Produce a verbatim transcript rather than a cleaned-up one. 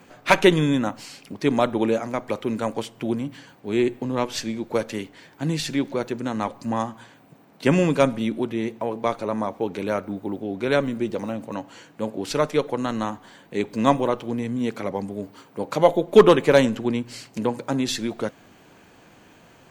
hakɛ ɲini na u tɛ maa dogolen an ka plateau nin kan kɔsɔ tuguni o ye honorable Sidiki Kuyate ani Sidiki Kuyate bɛna na kuma jɛmu min kan bi o de aw b'a kalama ko gɛlɛya dugukolo ko gɛlɛya min bɛ jamana in kɔnɔ donc o siratigɛ kɔnɔna na kunkan bɔra tuguni min ye Kalabanbugu donc kabako ko dɔ de kɛra yen tuguni donc ani Sidiki Kuyate